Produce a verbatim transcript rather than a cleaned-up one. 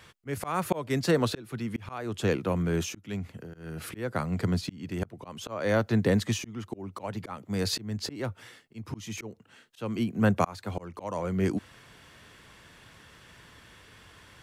Med fare for at gentage mig selv, fordi vi har jo talt om øh, cykling øh, flere gange, kan man sige, i det her program, så er den danske cykelskole godt i gang med at cementere en position, som en, man bare skal holde godt øje med.